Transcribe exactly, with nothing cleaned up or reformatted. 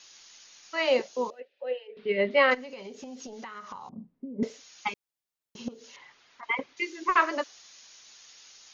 对，我我也觉得这样就感觉心情大好，嗯，就是他们的